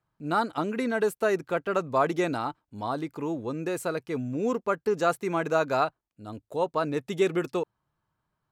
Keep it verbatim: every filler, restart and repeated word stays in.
ನಾನ್ ಅಂಗ್ಡಿ ನಡೆಸ್ತಾ ಇದ್ ಕಟ್ಟಡದ್ ಬಾಡಿಗೆನ ಮಾಲೀಕ್ರು ಒಂದೇ ಸಲಕ್ಕೆ ಮೂರ್ ಪಟ್ಟ್ ಜಾಸ್ತಿ ಮಾಡಿದಾಗ ನಂಗ್ ಕೋಪ ನೆತ್ತಿಗೇರ್ಬಿಡ್ತು.